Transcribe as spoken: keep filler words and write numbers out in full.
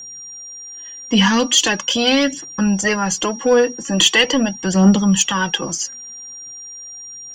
Die Hauptstadt Kiew und Sewastopol sind Städte mit besonderem Status.